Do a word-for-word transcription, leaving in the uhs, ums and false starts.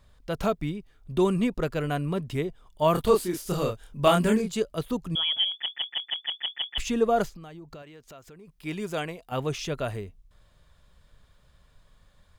तथापि, दोन्ही प्रकरणांमध्ये ऑर्थोसिससह बांधणीचे अचूक तपशीलवार स्नायू कार्य चाचणी केली जाणे आवश्यक आहे.